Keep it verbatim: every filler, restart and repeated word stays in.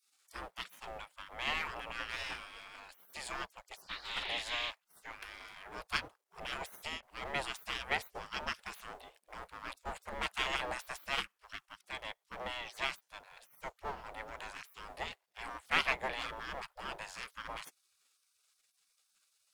une personne de formée, on en aurait six autres qui seraient réalisés sur le web. On a aussi la mise en service pour remarque incendie. Donc on retrouve tout le matériel nécessaire pour apporter les premiers gestes de secours au niveau des incendies et on fait régulièrement maintenant des informations.